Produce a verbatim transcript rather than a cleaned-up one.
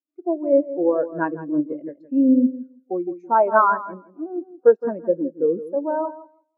comfortable with or not even going to entertain, or you try it on and mm, first time it doesn't go so well,